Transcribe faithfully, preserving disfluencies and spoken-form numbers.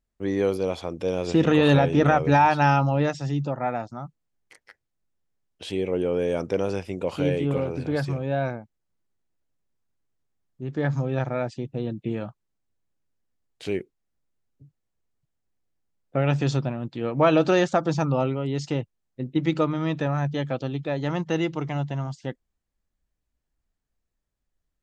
Vídeos de las antenas de Sí, rollo de la cinco G y a Tierra veces. plana, movidas así, todo raras, ¿no? Sí, rollo de antenas de cinco Sí, G y tío, cosas de esas, típicas tío. movidas, típicas movidas raras que dice ahí el tío. Sí. Fue gracioso tener un tío. Bueno, el otro día estaba pensando algo y es que el típico meme de una tía católica, ya me enteré por qué no tenemos tía